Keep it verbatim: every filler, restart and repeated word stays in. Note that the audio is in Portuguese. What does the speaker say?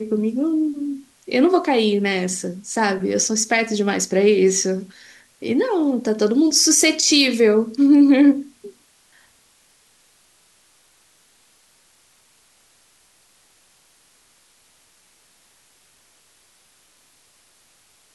comigo, eu não vou cair nessa, sabe? Eu sou esperta demais pra isso. E não, tá todo mundo suscetível.